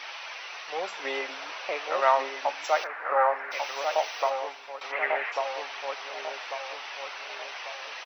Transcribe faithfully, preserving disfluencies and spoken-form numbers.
Most really hang around outside doors and rooftop for the